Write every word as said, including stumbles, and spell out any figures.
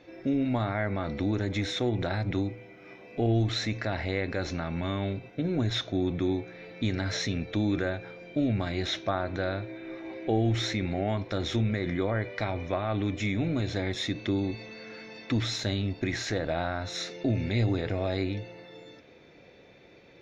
uma armadura de soldado, ou se carregas na mão um escudo e na cintura uma espada, ou se montas o melhor cavalo de um exército, tu sempre serás o meu herói.